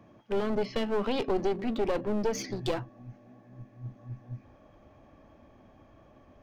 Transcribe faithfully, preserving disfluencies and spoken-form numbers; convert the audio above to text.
L'un des favoris au début de la Bundesliga.